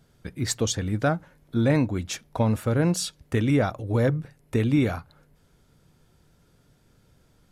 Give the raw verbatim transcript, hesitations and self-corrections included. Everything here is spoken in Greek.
ιστοσελίδα language conference τελεία web τελεία